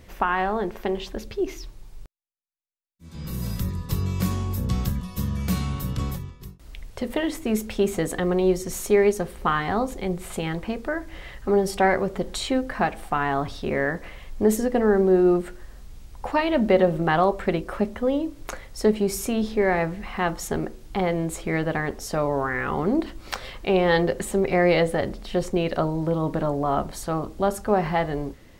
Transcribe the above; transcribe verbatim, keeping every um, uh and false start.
file and finish this piece. To finish these pieces, I'm going to use a series of files in sandpaper. I'm going to start with the two cut file here, and this is going to remove quite a bit of metal pretty quickly. So if you see here, I have some ends here that aren't so round and some areas that just need a little bit of love. So let's go ahead and